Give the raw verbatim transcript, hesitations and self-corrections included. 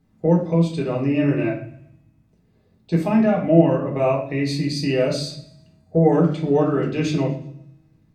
or posted on the internet. To find out more about A C C S or to order additional